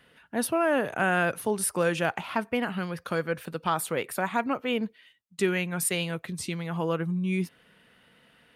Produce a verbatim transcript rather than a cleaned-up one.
I just want to, uh, full disclosure, I have been at home with COVID for the past week, so I have not been doing or seeing or consuming a whole lot of new